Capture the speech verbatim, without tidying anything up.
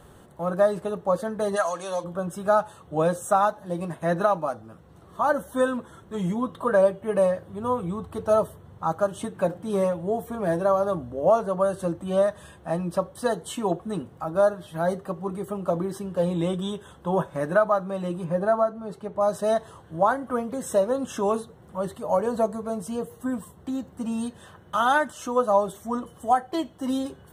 और गाइस इसका जो परसेंटेज है ऑडियंस ऑक्यूपेंसी का वो है सात, लेकिन हैदराबाद में हर फिल्म जो यूथ को डायरेक्टेड है, यू नो यूथ की तरफ आकर्षित करती है, वो फिल्म हैदराबाद में बहुत जबरदस्त चलती है। एंड सबसे अच्छी ओपनिंग अगर शाहिद कपूर की फिल्म कबीर सिंह कहीं लेगी तो वो हैदराबाद में लेगी। हैदराबाद में इसके पास है एक सौ सत्ताईस शोज और इसकी ऑडियंस ऑक्यूपेंसी है तिरेपन, आठ शोज हाउसफुल, तैंतालीस